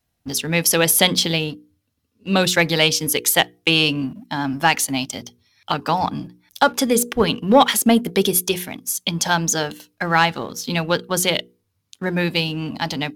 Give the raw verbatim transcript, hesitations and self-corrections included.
is removed. So essentially, most regulations except being um, vaccinated are gone. Up to this point, what has made the biggest difference in terms of arrivals? You know, what was it removing, I don't know,